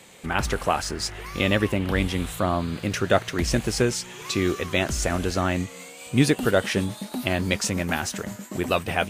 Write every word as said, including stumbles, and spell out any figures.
masterclasses in everything ranging from introductory synthesis to advanced sound design, music production, and mixing and mastering. We'd love to have you